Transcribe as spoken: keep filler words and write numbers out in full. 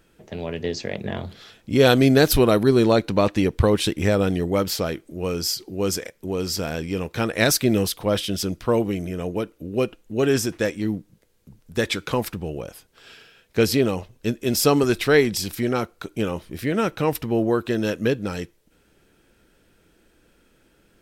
than what it is right now. Yeah, I mean, that's what I really liked about the approach that you had on your website was was was uh, you know, kind of asking those questions and probing, you know, what what what is it that you that you're comfortable with? Because, you know, in, in some of the trades, if you're not, you know, if you're not comfortable working at midnight,